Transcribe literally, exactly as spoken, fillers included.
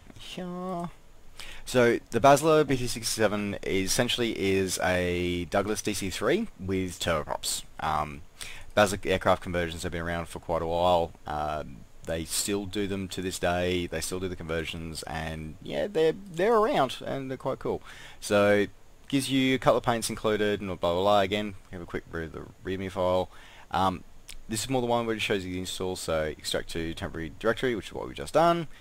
Yeah. So the Basler B T sixty-seven essentially is a Douglas D C three with turboprops. Um, Basler aircraft conversions have been around for quite a while. Uh, they still do them to this day. They still do the conversions, and yeah, they're they're around and they're quite cool. So gives you a couple of paints included and blah blah blah. Again, have a quick read of the README file. Um, this is more the one where it shows you the install. So extract to temporary directory, which is what we've just done.